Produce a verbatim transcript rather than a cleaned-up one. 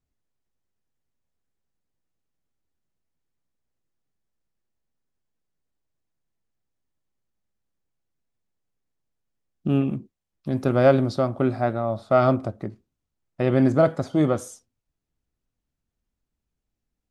امم انت البياع اللي مسؤول عن كل حاجة، اه فهمتك كده. هي بالنسبة لك تسويق بس.